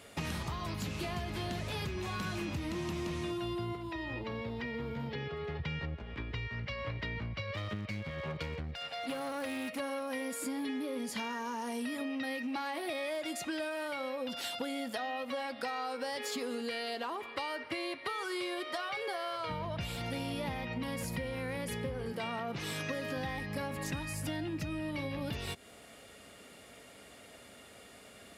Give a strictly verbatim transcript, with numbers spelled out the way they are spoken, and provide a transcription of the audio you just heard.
all together in one group. Your egoism is high, you make my head explode with all the garbage you let off about people you don't know. The atmosphere is filled up with lack of trust and truth.